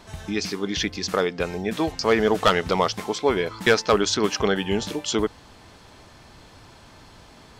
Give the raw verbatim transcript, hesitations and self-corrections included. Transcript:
Если вы решите исправить данный недуг своими руками в домашних условиях, я оставлю ссылочку на видеоинструкцию.